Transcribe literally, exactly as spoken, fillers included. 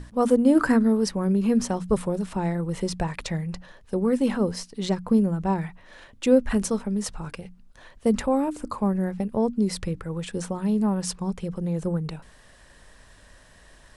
While the newcomer was warming himself before the fire with his back turned, the worthy host, Jacquin Labarre, drew a pencil from his pocket, then tore off the corner of an old newspaper which was lying on a small table near the window.